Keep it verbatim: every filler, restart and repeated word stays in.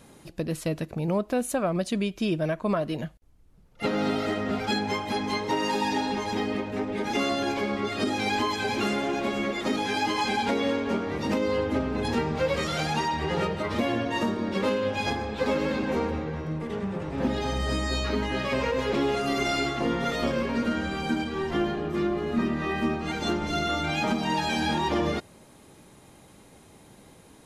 pedesetak minuta sa vama će biti Ivana Komadina.